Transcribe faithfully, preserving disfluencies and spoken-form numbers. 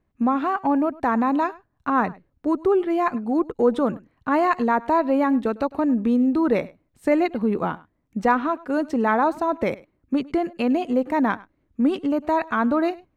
ᱢᱟᱦᱟᱚᱱᱚᱨ ᱛᱟᱱᱟᱞᱟ ᱟᱨ ᱯᱩᱛᱩᱞ ᱨᱮᱭᱟᱜ ᱜᱩᱴ ᱳᱡᱳᱱ ᱟᱭᱟᱜ ᱞᱟᱛᱟᱨ ᱨᱮᱭᱟᱝ ᱡᱚᱛᱚᱠᱷᱚᱱ ᱵᱤᱱᱫᱩ ᱨᱮ ᱥᱮᱞᱮᱫ ᱦᱩᱭᱩᱜᱼᱟ, ᱡᱟᱦᱟᱸ ᱠᱟᱹᱪ ᱞᱟᱲᱟᱣ ᱥᱟᱣᱛᱮ ᱢᱤᱫᱴᱟᱝ ᱮᱱᱮᱪ ᱞᱮᱠᱟᱱᱟᱜ ᱢᱤᱫ ᱞᱮᱛᱟᱲ ᱟᱸᱫᱳᱲ ᱮ